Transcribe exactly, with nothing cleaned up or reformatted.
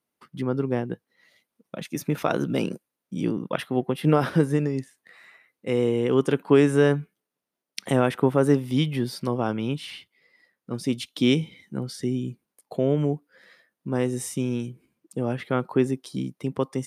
de madrugada. Eu acho que isso me faz bem. E eu acho que eu vou continuar fazendo isso. É, outra coisa, eu acho que eu vou fazer vídeos novamente. Não sei de quê, não sei como, mas assim, eu acho que é uma coisa que tem potencial